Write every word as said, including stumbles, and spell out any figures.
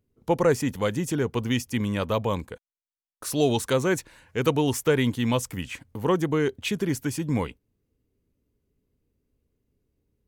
попросить водителя подвезти меня до банка. К слову сказать, это был старенький «Москвич», вроде бы четыреста седьмой.